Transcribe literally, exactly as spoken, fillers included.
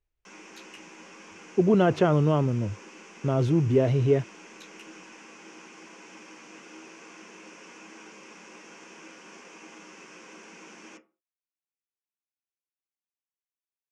Ugwu na-acha anụnụ anụnụ n'azụ ubi ahịhịa.